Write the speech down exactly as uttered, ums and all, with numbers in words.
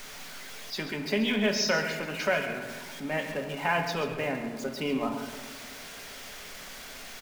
To continue his search for the treasure meant that he had to abandon Fatima.